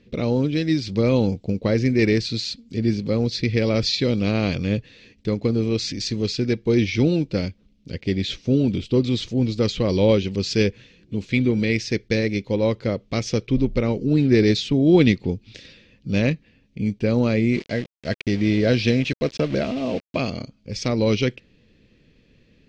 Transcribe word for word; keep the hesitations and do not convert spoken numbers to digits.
para onde eles vão, com quais endereços eles vão se relacionar, né? Então, quando você, se você depois junta aqueles fundos, todos os fundos da sua loja, você no fim do mês você pega e coloca, passa tudo para um endereço único, né? Então aí a, aquele agente pode saber, ah, opa, essa loja aqui